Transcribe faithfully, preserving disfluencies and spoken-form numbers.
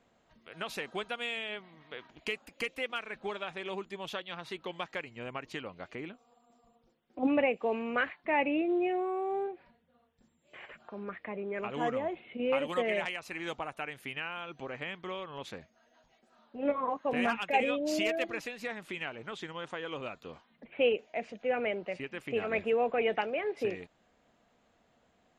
no sé, cuéntame, ¿qué, qué temas recuerdas de los últimos años así con más cariño de Marchilongas, Keila? Hombre, con más cariño... Con más cariño no sabría decirte. ¿Alguno que les haya servido para estar en final, por ejemplo? No lo sé. No, con Ustedes más han tenido cariño... siete presencias en finales, ¿no? Si no me fallan los datos. Sí, efectivamente. Siete finales. Si no me equivoco yo también, sí. sí.